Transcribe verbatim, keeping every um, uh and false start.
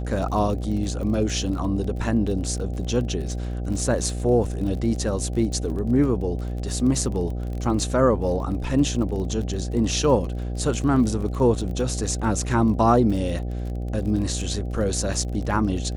Walker argues a motion on the dependence of the judges and sets forth in a detailed speech that removable, dismissible, transferable and pensionable judges, in short, such members of a court of justice as can by mere administrative process be damaged